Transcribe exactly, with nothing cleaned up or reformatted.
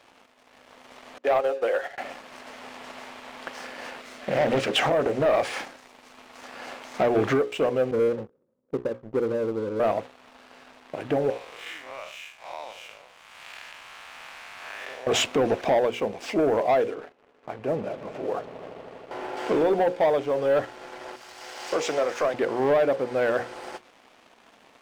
down in there. And if it's hard enough, I will drip some in there and see if I can get it all the way around. I don't want to spill the polish on the floor either. I've done that before. Put a little more polish on there. First I'm going to try and get right up in there.